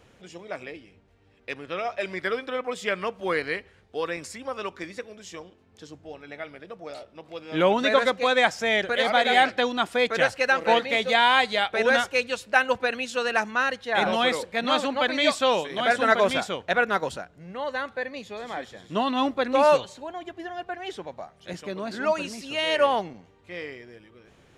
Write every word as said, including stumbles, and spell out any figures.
Constitución y las leyes. El Ministerio, el Ministerio de Interior y Policía no puede, por encima de lo que dice Constitución, se supone legalmente, no puede. No puede lo único que, que puede hacer es, es variarte una fecha, pero es que dan porque permiso, ya haya Pero una... es que ellos dan los permisos de las marchas. Que no, no es, que no, no es un no permiso, sí. no es un una permiso. Cosa, espérate una cosa, no dan permiso de marcha. No, no es un permiso. Todos, bueno, ellos pidieron el permiso, papá. Sí, es que no es un Lo permiso. hicieron. ¿Qué, Delio?